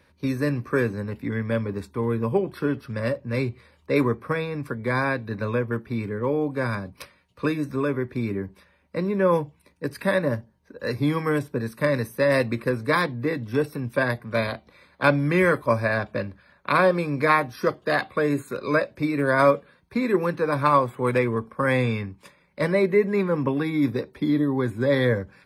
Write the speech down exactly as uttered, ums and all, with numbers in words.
He's in prison, if you remember the story. The whole church met, and they, they were praying for God to deliver Peter. Oh, God, please deliver Peter. And, you know, it's kind of humorous, but it's kind of sad because God did just, in fact, that. A miracle happened. I mean, God shook that place, let Peter out. Peter went to the house where they were praying, and they didn't even believe that Peter was there.